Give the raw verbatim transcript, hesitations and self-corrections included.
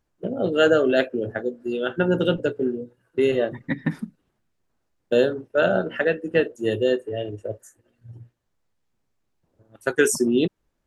الغدا والاكل والحاجات دي، ما احنا بنتغدى كل يوم ليه يعني؟ فاهم؟ فالحاجات دي كانت زيادات يعني مش اكتر. فاكر السنين.